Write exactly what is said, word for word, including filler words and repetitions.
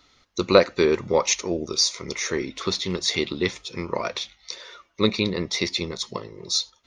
The blackbird watched all this from the tree, twisting its head left and right, blinking and testing its wings.